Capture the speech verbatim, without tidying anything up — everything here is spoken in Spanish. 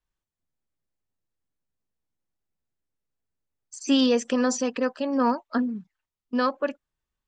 Sí, es que no sé, creo que no. No, porque